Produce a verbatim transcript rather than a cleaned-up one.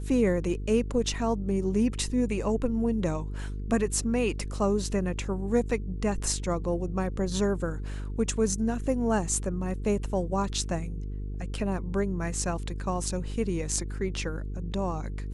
fear, the ape which held me leaped through the open window, but its mate closed in a terrific death struggle with my preserver, which was nothing less than my faithful watch-thing. I cannot bring myself to call so hideous a creature a dog.